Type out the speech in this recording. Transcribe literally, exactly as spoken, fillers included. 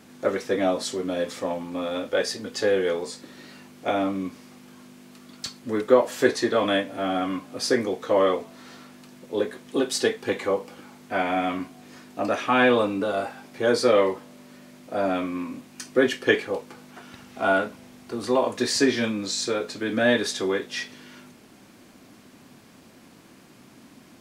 everything else we made from uh, basic materials. Um, we've got fitted on it um, a single coil lip lipstick pickup um, and a Highlander piezo um, bridge pickup. Uh, there was a lot of decisions uh, to be made as to which